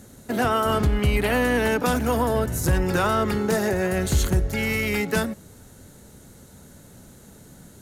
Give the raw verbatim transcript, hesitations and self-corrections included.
دلم میره برات زندم به عشق دیدن